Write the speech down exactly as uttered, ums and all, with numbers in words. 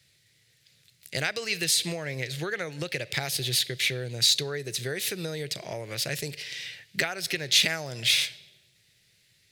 And I believe this morning is we're going to look at a passage of scripture and a story that's very familiar to all of us. I think God is going to challenge